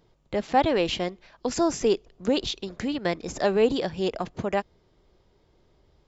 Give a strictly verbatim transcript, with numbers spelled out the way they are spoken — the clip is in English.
The federation also said wage increment is already ahead of product